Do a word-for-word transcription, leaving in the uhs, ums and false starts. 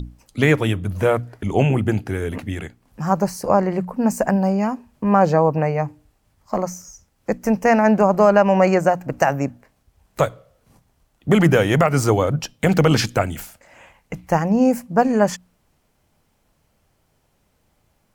ليه طيب بالذات الأم والبنت الكبيرة؟ هذا السؤال اللي كنا سألنا إياه ما جاوبنا إياه. خلص التنتين عنده هذول مميزات بالتعذيب. طيب بالبداية بعد الزواج إمتى بلش التعنيف؟ التعنيف بلش